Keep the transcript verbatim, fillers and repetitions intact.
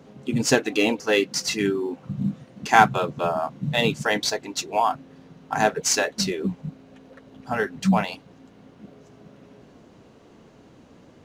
you can set the gameplay to cap of uh, any frame seconds you want. I have it set to one hundred twenty.